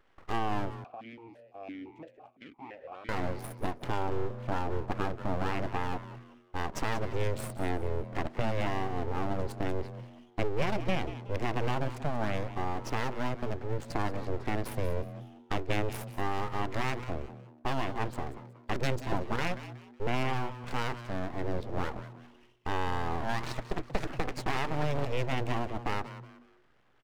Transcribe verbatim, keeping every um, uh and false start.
as that come from the hardcore right about uh, child abuse and pedophilia and all of those things. And yet again, we have another story, uh, child rape and abuse charges in Tennessee against uh, a drag queen. Oh wait, I'm sorry. Against a white male pastor and his wife. Uh, traveling evangelical pastor.